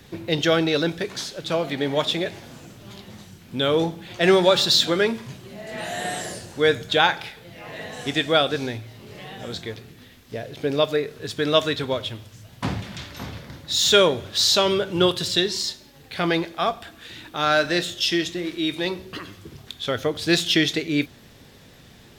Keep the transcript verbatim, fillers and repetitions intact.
Enjoying the Olympics at all? Have you been watching it? No? Anyone watch the swimming? Yes. With Jack? Yes. He did well, didn't he? Yes. That was good. Yeah, it's been lovely. It's been lovely to watch him. So, some notices coming up uh, this Tuesday evening. Sorry, folks. This Tuesday evening.